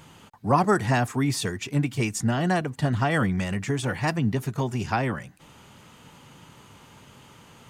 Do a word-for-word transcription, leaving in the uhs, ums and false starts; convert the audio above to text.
Robert Half research indicates nine out of ten hiring managers are having difficulty hiring.